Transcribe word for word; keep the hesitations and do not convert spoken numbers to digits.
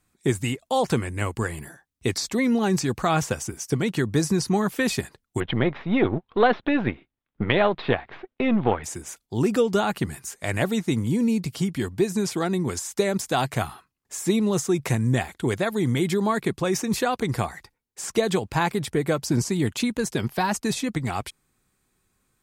is the ultimate no-brainer. It streamlines your processes to make your business more efficient, which makes you less busy. Mail checks, invoices, legal documents, and everything you need to keep your business running with Stamps dot com. Seamlessly connect with every major marketplace and shopping cart. Schedule package pickups and see your cheapest and fastest shipping options.